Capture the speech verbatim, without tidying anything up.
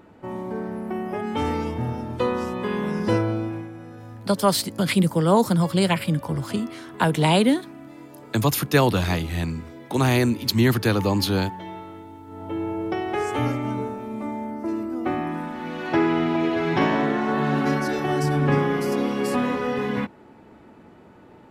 Dat was een gynaecoloog, een hoogleraar gynaecologie uit Leiden. En wat vertelde hij hen? Kon hij hen iets meer vertellen dan ze...